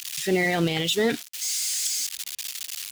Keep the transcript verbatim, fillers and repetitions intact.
venereal management.